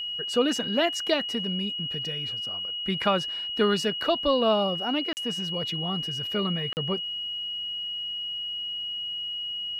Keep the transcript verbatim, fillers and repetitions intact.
So listen, let's get to the meat and potatoes of it, because there was a couple of, and I guess this is what you want as a filmmaker, but